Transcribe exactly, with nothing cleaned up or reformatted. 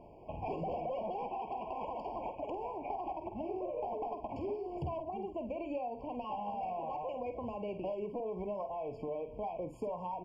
So when does the video come out? I can't wait for my debut. Oh, you're playing Vanilla Ice, right? Right. It's so hot.